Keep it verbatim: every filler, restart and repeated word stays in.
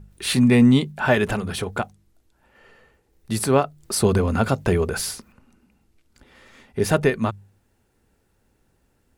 神殿に入れたのでしょうか。実はそうではなかったようです。えさて、ま